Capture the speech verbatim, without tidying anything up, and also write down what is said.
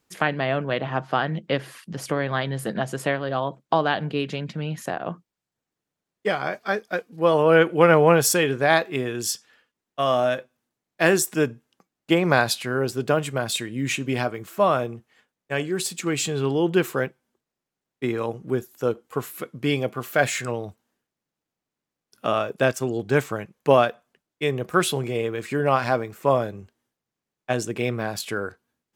find my own way to have fun if the storyline isn't necessarily all all that engaging to me. So yeah, I, I, I well, what I, what I want to say to that is, uh, as the game master, as the dungeon master, you should be having fun. Now your situation is a little different, feel with the prof- being a professional. Uh, that's a little different, but in a personal game, if you're not having fun as the game master,